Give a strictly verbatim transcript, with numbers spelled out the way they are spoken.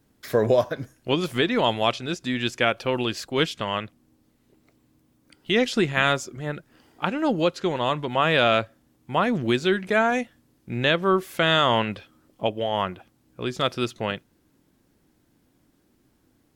For what? Well, this video I'm watching, this dude just got totally squished on. He actually has, man, I don't know what's going on, but my uh, my wizard guy never found a wand. At least not to this point.